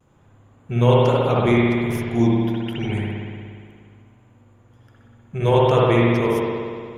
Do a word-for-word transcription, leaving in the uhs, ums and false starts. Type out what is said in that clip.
Not a bit of good to me. Not a bit of